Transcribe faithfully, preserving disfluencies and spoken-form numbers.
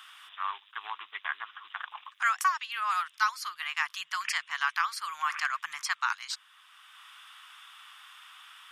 ကျွန်တော်တဘောတူပဲကလက်မထူကြပါဘူးအဲ့တော့စပြီးတော့တောင်းဆိုကြတဲ့ကဒီသုံးချက်ပဲလားတောင်းဆိုတော့ကကြတော့ဘယ်နှချက်ပါလဲ